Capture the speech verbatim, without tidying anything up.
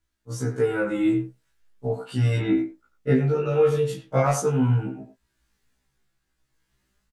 Você tem ali, porque, querendo ou não, a gente passa num,